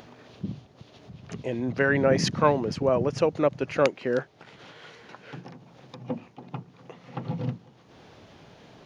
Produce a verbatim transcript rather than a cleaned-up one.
And very nice chrome as well. Let's open up the trunk here.